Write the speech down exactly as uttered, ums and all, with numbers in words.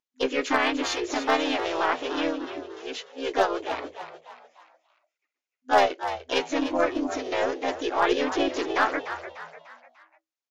If you're trying to shoot somebody and they laugh at you, you, you go again. But it's important to note that the audio tape did not record